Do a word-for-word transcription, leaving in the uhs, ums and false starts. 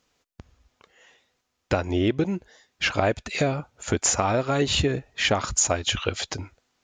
Daneben schreibt er für zahlreiche Schachzeitschriften.